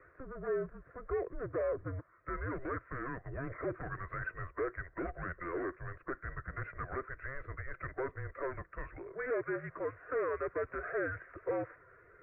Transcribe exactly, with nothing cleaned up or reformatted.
Citizens have forgotten about them. Danielle Blackfield of the World Health Organization is back in Belgrade now after inspecting the condition of refugees in the eastern Bosnian town of Tuzla. We are very concerned about the health of